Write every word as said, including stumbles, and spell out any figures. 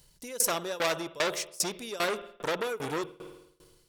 ભારતીય સામ્યવાદી પક્ષ સીપીઆઈ પ્રબળ વિરોધ